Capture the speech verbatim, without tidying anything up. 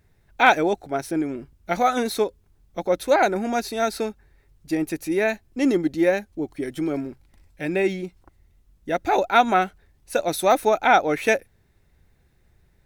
a ɛwɔ Kumase no mu. Ɛhɔ nso ɔkɔtoaa ne homasua so gye nteteeɛ ne nimdeɛ wɔ kuadwuma mu. Ɛnɛ yi, Yapaw ama sɛ ɔsoafoɔ a ɔhwɛ